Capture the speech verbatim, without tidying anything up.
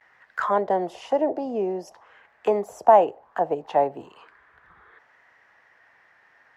Condoms shouldn't be used in spite of H I V.